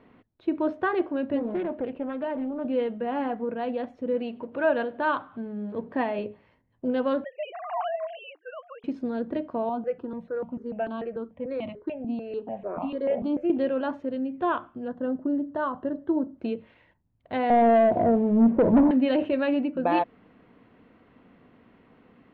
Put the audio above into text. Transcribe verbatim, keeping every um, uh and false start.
Ci può stare come pensiero Mm. perché magari uno direbbe, eh, vorrei essere ricco, però in realtà, mm, ok, una volta che ci sono altre cose che non sono così banali da ottenere, quindi dire Esatto. desidero la serenità, la tranquillità per tutti, eh, eh, insomma, direi che meglio di così. Beh,